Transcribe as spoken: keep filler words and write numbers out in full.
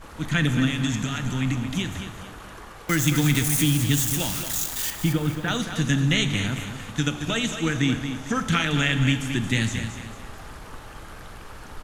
What kind of land is God going to give him? Where is he going to feed his flocks? He goes south to the Negev, to the place where the fertile land meets the desert.